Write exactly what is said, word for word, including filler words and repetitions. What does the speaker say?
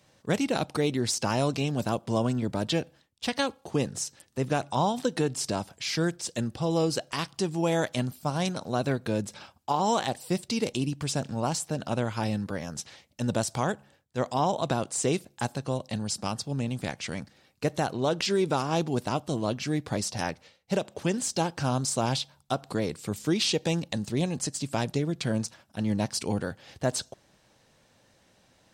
Ready to upgrade your style game without blowing your budget? Check out Quince. They've got all the good stuff, shirts and polos, activewear, and fine leather goods, all at fifty to eighty percent less than other high-end brands. And the best part? They're all about safe, ethical, and responsible manufacturing. Get that luxury vibe without the luxury price tag. Hit up quince.com slash upgrade for free shipping and three sixty-five day returns on your next order. That's